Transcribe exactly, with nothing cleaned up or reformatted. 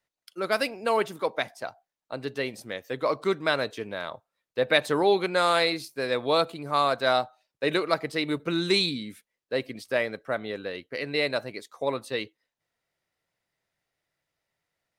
look, I think Norwich have got better under Dean Smith. They've got a good manager now. They're better organised. They're, they're working harder. They look like a team who believe they can stay in the Premier League. But in the end, I think it's quality